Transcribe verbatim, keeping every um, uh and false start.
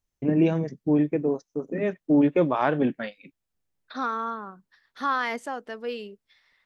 Finally हम school के दोस्तों से स्कूल के बाहर मिल पाएंगे। हाँ हाँ, ऐसा होता है भाई।